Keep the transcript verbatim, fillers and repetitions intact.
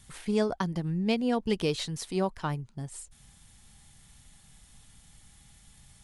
feel under many obligations for your kindness.